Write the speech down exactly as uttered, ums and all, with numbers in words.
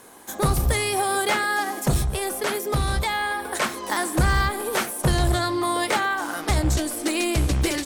Мости горять, если с моря, та знай, це гра моя, менше світ, більше